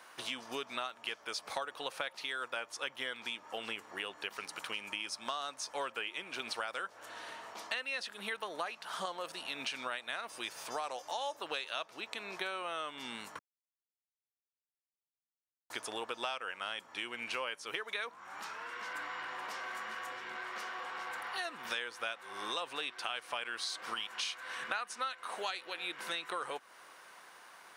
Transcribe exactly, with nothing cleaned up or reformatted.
you would not get this particle effect here. That's, again, the only real difference between these mods, or the engines, rather. And yes, you can hear the light hum of the engine right now. If we throttle all the way up, we can go, um... it gets a little bit louder, and I do enjoy it. So here we go. And there's that lovely TIE Fighter screech. Now, it's not quite what you'd think or hope.